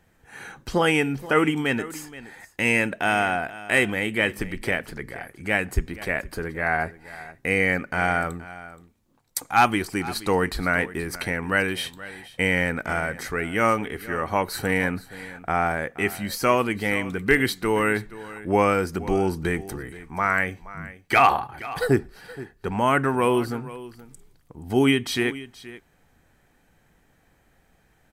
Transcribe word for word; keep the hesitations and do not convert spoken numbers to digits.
playing thirty minutes. And, uh, hey, man, you got to tip your cap to the guy. You got to tip your cap to the guy. And, um, obviously, the story tonight is Cam Reddish and uh, Trae Young, if you're a Hawks fan. Uh, if you saw the game, the bigger story was the Bulls' big three. My God. DeMar DeRozan, Vujacic,